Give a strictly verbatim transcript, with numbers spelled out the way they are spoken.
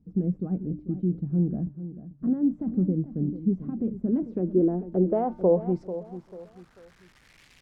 is most likely to be due to hunger. An unsettled infant whose habits are less regular and therefore whose